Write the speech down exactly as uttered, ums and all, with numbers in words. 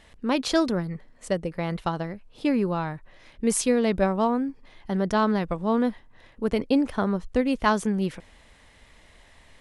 "My children," said the grandfather, "here you are, Monsieur le Baron and Madame la Baronne, with an income of thirty thousand livres."